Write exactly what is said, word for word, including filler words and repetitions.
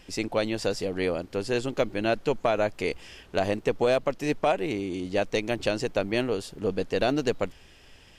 cinco años hacia arriba. Entonces es un campeonato para que la gente pueda participar y ya tengan chance también los, los veteranos de participar.